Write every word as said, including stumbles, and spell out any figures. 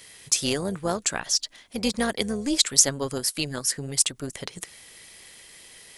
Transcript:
teal and well-dressed, and did not in the least resemble those females whom Mister Booth had hitherto